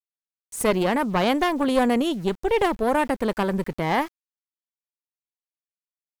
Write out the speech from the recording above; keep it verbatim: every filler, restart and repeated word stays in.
சரியான பயந்தாங்குளியான நீ எப்படிடா போராட்டத்துல கலந்துக்கிட்ட?